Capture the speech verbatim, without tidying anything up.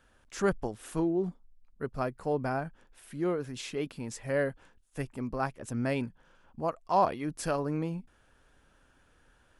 "Triple fool," replied Colbert, furiously shaking his hair, thick and black as a mane. "What are you telling me?"